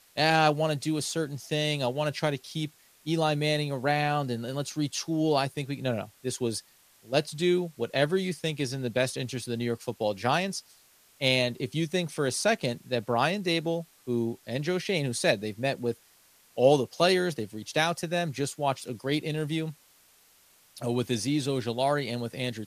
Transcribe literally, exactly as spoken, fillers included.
ah, I want to do a certain thing. I want to try to keep Eli Manning around and, and let's retool. I think we no, no, no. This was let's do whatever you think is in the best interest of the New York Football Giants. And if you think for a second that Brian Daboll, who and Joe Schoen, who said they've met with all the players, they've reached out to them, just watched a great interview uh, with Azeez Ojulari and with Andrew